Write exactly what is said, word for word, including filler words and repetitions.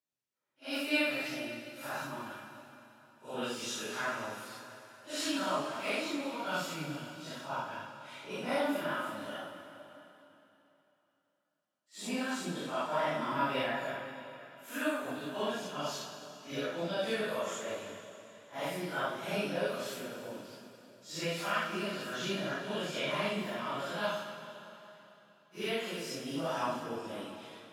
Heeft werkelijk geen vraag Mona. Rolletjes schudt haar hoofd. Misschien kan ook Kees een boekenkast vinden, zegt papa. Ik ben hem vanavond wel. 'S Middags moeten papa en mama werken. Fleur komt een bolletje passen. Peer komt natuurlijk ook spelen. Hij vindt het altijd heel leuk als Fleur komt. Ze weet vaak dingen te verzinnen waar Bolletje en hij niet aan hadden gedacht. Peer geeft zijn nieuwe handboek mee.